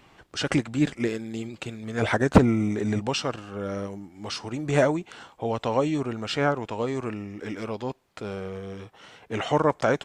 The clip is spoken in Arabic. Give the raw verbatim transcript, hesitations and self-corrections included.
بشكل كبير، لان يمكن من الحاجات ال- اللي البشر آه، مشهورين بيها قوي هو تغير المشاعر وتغير ال- الارادات آه، الحرة بتاعتهم